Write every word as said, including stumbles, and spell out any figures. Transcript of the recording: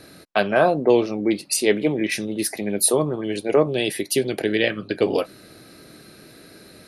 Она должен быть всеобъемлющим, недискриминационным и международно эффективно проверяемым договором.